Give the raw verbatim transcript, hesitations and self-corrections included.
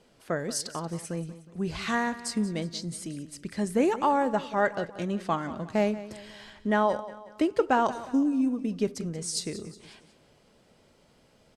First, obviously, we have to mention seeds because they are the heart of any farm, okay? Now, think about who you would be gifting this to.